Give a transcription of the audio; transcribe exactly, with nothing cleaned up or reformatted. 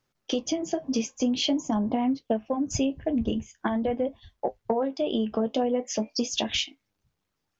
Kittens of Distinction sometimes performed secret gigs under the alter ego Toilets of Destruction.